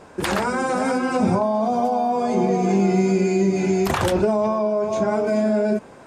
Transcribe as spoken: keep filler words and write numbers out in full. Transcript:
تنهایی خدا کمه